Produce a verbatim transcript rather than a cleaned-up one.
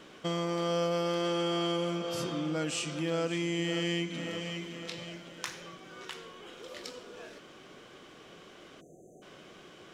لشگری